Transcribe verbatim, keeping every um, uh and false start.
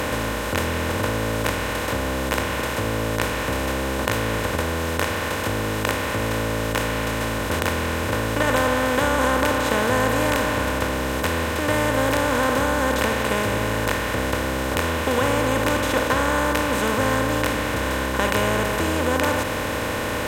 When you put your arms around me, I get a feeling of